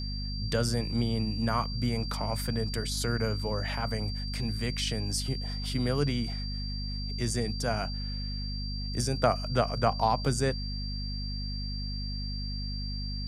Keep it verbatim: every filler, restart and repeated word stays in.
doesn't mean not being confident or assertive or having convictions. Humility isn't uh, isn't the, the the opposite.